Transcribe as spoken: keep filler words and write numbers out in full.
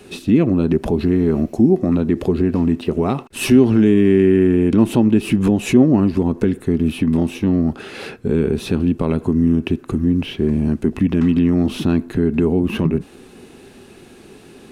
investir. On a des projets en cours, on a des projets dans les tiroirs. Sur les, l'ensemble des subventions, hein, je vous rappelle que les subventions euh, servies par la communauté de communes, c'est un peu plus d'un million cinq d'euros sur le